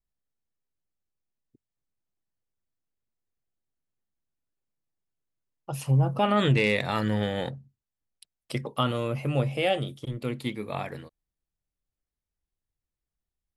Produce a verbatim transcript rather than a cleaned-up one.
あ、背中なんで、あの、結構、あの、へ、もう部屋に筋トレ器具があるの。